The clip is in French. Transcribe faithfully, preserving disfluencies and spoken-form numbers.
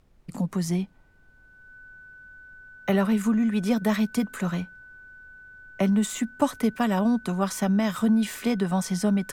et composée. Elle aurait voulu lui dire d'arrêter de pleurer. Elle ne supportait pas la honte de voir sa mère renifler devant ces hommes étrangers.